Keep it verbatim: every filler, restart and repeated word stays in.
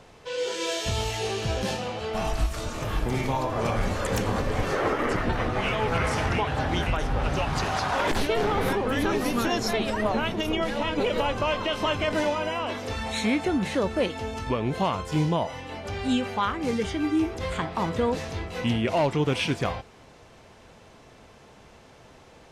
时政社会，文化经贸，以华人的声音谈澳洲，以澳洲的视角